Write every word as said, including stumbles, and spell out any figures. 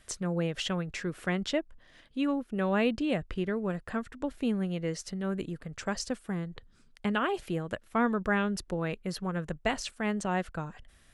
It's no way of showing true friendship. You have no idea, Peter, what a comfortable feeling it is to know that you can trust a friend. And I feel that Farmer Brown's boy is one of the best friends I've got.